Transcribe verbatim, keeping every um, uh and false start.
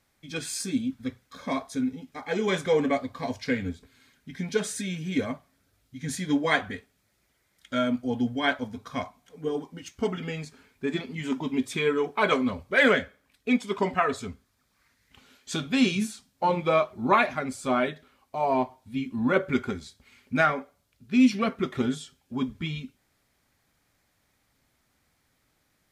you just see the cut, and I always go on about the cut of trainers. You can just see here, you can see the white bit, um, or the white of the cut. Well, which probably means they didn't use a good material. I don't know. But anyway, into the comparison. So these on the right hand side are the replicas. Now, these replicas would be